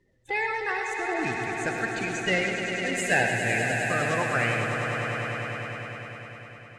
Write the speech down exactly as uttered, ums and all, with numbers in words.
Fairly nice little week, except for Tuesday and Saturday, for a little rain.